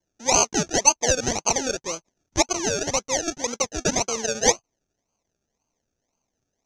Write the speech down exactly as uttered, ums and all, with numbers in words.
இருக்கு.